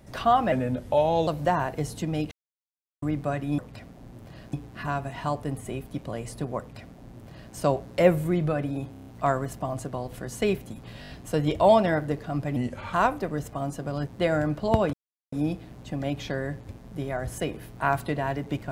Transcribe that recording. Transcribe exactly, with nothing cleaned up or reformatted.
Common in all of that is to make sure everybody have a health and safety place to work. So everybody are responsible for safety. So the owner of the company have the responsibility, their employee, to make sure they are safe. After that, it becomes